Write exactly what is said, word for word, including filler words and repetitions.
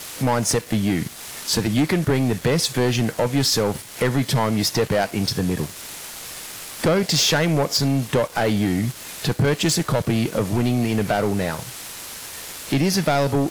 mindset for you, so that you can bring the best version of yourself every time you step out into the middle. Go to shane watson dot a u to purchase a copy of Winning in a Battle now. It is available